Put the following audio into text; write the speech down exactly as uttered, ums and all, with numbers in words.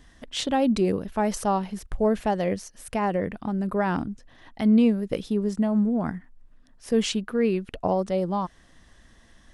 What should I do if I saw his poor feathers scattered on the ground, and knew that he was no more? So she grieved all day long.